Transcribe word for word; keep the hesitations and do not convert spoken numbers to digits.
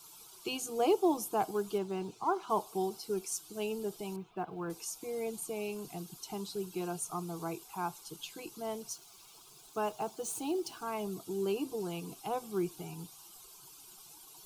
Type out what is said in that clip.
These labels that we're given are helpful to explain the things that we're experiencing and potentially get us on the right path to treatment. But at the same time, labeling everything